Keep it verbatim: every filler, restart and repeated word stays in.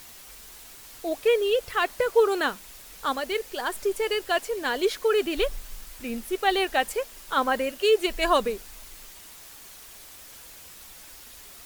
ওকে নিয়ে ঠাট্টা করো না। আমাদের ক্লাস টিচারের কাছে নালিশ করে দিলে প্রিন্সিপালের কাছে আমাদেরকেই যেতে হবে।